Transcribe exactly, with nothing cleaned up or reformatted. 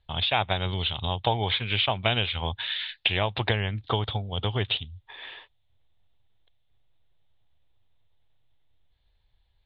啊，下班的路上，然后包括我甚至上班的时候，只要不跟人沟通，我都会听。